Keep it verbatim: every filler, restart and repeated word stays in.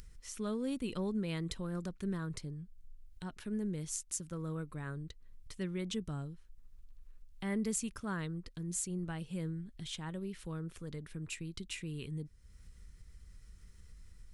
Slowly the old man toiled up the mountain, up from the mists of the lower ground to the ridge above, and as he climbed, unseen by him, a shadowy form flitted from tree to tree in the